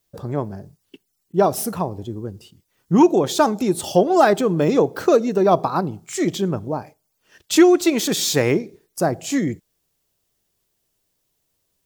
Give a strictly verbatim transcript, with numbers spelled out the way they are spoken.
朋友们要思考我的这个问题，如果上帝从来就没有刻意的要把你拒之门外，究竟是谁在拒